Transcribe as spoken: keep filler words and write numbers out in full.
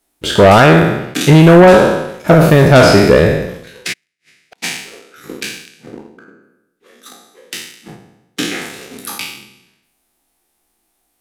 subscribe, and you know what? Have a fantastic day.